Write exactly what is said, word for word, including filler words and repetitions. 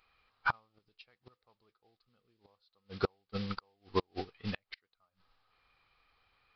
However, the Czech Republic ultimately lost on the golden goal rule in extra time.